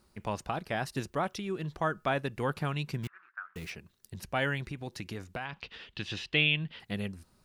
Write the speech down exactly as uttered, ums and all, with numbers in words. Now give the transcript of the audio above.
Saint Paul's Podcast is brought to you in part by the Door County Community Foundation, inspiring people to give back, to sustain, and advance